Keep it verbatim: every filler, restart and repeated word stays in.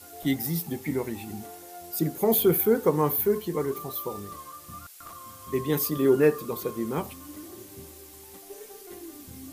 qui existe depuis l'origine. S'il prend ce feu comme un feu qui va le transformer, eh bien, s'il est honnête dans sa démarche,